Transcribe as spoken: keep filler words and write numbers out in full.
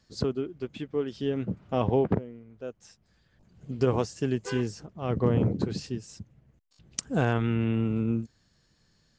So the, the people here are hoping that the hostilities are going to cease. Um,